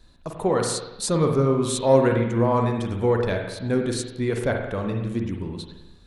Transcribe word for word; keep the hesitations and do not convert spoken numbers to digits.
Of course, some of those already drawn into the vortex noticed the effect on individuals.